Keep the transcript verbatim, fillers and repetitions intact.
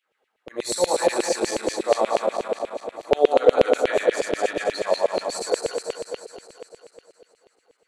When he saw Hestus distraught, he called over the face and made himself understood.